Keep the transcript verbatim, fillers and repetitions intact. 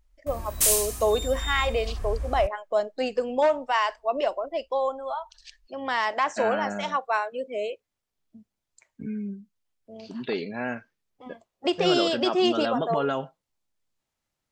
thường học từ tối thứ hai đến tối thứ bảy hàng tuần, tùy từng môn và khóa biểu của các thầy cô nữa, nhưng mà đa số à. là sẽ học vào như thế. Ừ. Ừ. Cũng tiện ha. Ừ. Đi thi đi thi thì mất bao lâu?